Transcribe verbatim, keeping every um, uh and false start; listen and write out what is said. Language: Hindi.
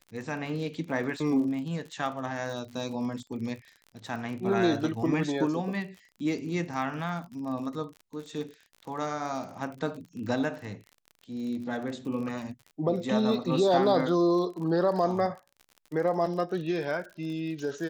ऐसा नहीं है कि प्राइवेट स्कूल में हम्म। ही अच्छा पढ़ाया जाता है, गवर्नमेंट स्कूल में अच्छा नहीं नहीं पढ़ाया नहीं, जाता। बिल्कुल भी गवर्नमेंट नहीं ऐसा स्कूलों तो। में ये ये धारणा म- मतलब कुछ थोड़ा हद तक गलत है कि प्राइवेट स्कूलों में बल्कि ज्यादा मतलब ये है ना, स्टैंडर्ड। जो मेरा मानना हाँ। मेरा मानना तो ये है कि जैसे